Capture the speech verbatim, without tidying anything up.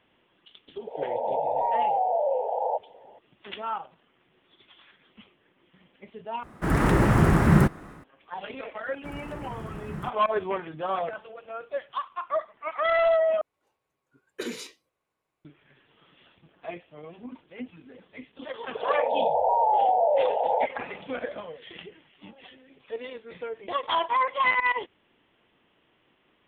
Hey, it's a dog. It's a dog. I wake up early in the morning. I've always wanted a dog. Hey, from whose bench is that? They still It is a turkey.